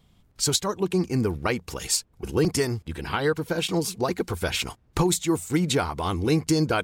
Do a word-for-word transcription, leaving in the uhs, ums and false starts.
So start looking in the right place. With LinkedIn, you can hire professionals like a professional. Post your free job on linkedin dot